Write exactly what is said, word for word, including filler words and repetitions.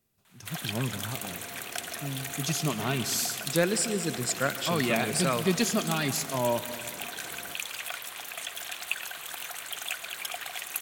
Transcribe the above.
Nothing wrong with that, though. Mm. They're just not nice. Jealousy is a distraction. Oh, yeah. From yourself. They're, they're just not nice, or...